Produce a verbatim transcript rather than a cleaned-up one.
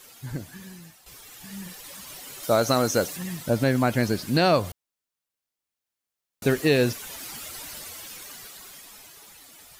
So that's not what it says. That's maybe my translation. No. There is.